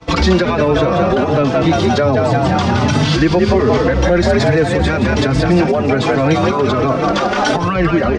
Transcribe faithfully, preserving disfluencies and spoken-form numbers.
확진자가 나오지 않는다는 긴장하고 있습니다. 리버풀 맥파리스 차례 소재한 자스민 원 레스토랑의 근로자가 코로나십구 양